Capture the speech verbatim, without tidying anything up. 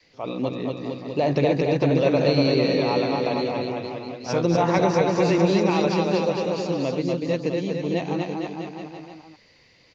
على المطلق. لا انت جاي تكتب من غير اي علامات عليها. استخدم بقى حاجه زي مين علشان تقدر تفصل ما بين الداتا دي بناء